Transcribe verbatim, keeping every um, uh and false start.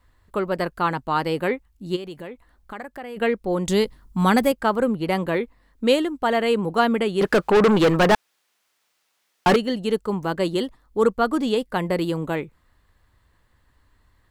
கொள்வதற்கான பாதைகள், ஏரிகள், கடற்கரைகள் போன்று மனதைக் கவரும் இடங்கள் மேலும் பலரை முகாமிட இருக்கக்கூடும் என்பதால், அருகில் இருக்கும் வகையில் ஒரு பகுதியைக் கண்டறியுங்கள்.